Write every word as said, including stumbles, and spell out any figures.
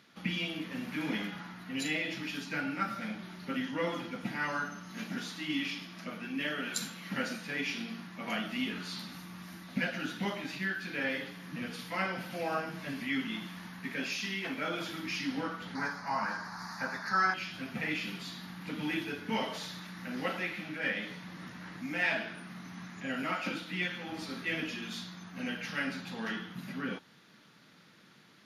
being and doing in an age which has done nothing but erode the power and prestige of the narrative presentation of ideas. Petra's book is here today in its final form and beauty because she and those who she worked with on it had the courage and patience to believe that books and what they convey matter and are not just vehicles of images and their transitory thrill.